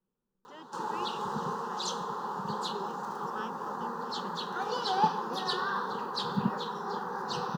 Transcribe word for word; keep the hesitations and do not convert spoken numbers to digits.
Time for English.